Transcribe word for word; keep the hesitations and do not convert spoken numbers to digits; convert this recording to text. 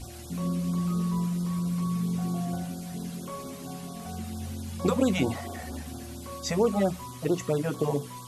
Добрый день! Сегодня речь пойдет о